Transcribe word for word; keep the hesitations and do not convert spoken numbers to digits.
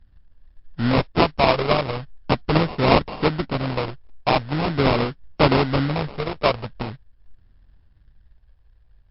ਮੌਕਾ ਪਾੜਦਾ ਹੈ ਆਪਣੇ ਸਵਾਰਥ ਸਿੱਧ ਕਰਨ ਲਈ ਆਦਮੀਆਂ ਦੁਆਲੇ ਧੜੇ ਬੰਨਣੇ ਸ਼ੁਰੂ ਕਰ ਦਿੱਤੇ।